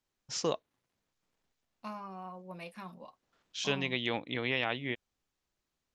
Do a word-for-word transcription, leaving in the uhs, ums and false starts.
色呃，我没看过。是那个嗯，永永夜芽郁，